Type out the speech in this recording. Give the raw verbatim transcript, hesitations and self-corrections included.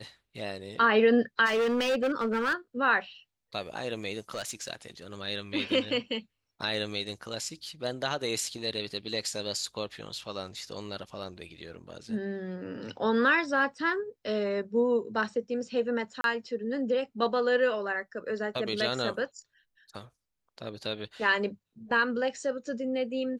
Yani Iron Iron Maiden o zaman var. tabii Iron Maiden klasik zaten canım. Iron Maiden'i Iron Maiden klasik. Ben daha da eskilere bir de Black Sabbath, Scorpions falan işte onlara falan da gidiyorum bazen. Hmm, onlar zaten e, bu bahsettiğimiz heavy metal türünün direkt babaları olarak özellikle Tabii Black canım. Sabbath. Ta- Tabii tabii. Yani ben Black Sabbath'ı dinlediğimde